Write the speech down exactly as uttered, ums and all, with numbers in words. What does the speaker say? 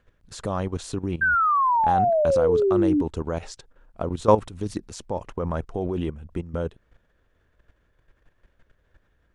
The sky was serene, and, as I was unable to rest, I resolved to visit the spot where my poor William had been murdered.